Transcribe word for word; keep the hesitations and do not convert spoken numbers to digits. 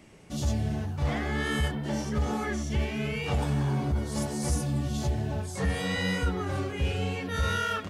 Semolina.